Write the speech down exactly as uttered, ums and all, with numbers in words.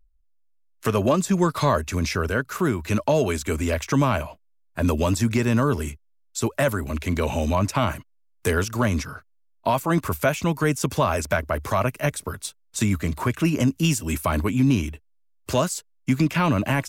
For the ones who work hard to ensure their crew can always go the extra mile, and the ones who get in early so everyone can go home on time, there's Grainger, offering professional-grade supplies backed by product experts so you can quickly and easily find what you need. Plus, you can count on access